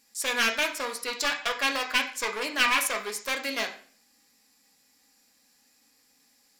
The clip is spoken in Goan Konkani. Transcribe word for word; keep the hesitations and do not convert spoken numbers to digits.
सनातन संस्थेच्या अकालकात सगळी नावां सविस्तर दिल्यात.